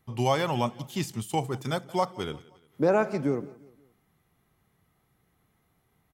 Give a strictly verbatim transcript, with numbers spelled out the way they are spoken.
duayen olan iki ismin sohbetine kulak verelim. Merak ediyorum.